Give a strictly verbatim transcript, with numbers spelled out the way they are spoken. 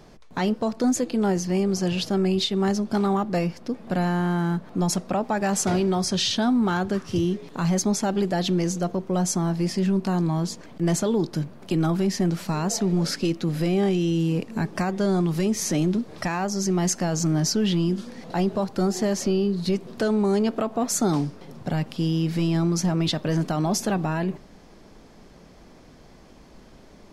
A importância que nós vemos é justamente mais um canal aberto para nossa propagação e nossa chamada aqui, a responsabilidade mesmo da população a vir se juntar a nós nessa luta, que não vem sendo fácil. O mosquito vem aí a cada ano vencendo, casos e mais casos, né, surgindo. A importância é assim de tamanha proporção para que venhamos realmente apresentar o nosso trabalho